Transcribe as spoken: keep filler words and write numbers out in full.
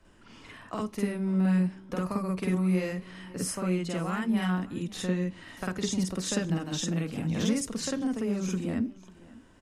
O tym, do kogo kieruje swoje działania i czy faktycznie jest potrzebna w naszym regionie. Że jest potrzebna, to ja już wiem.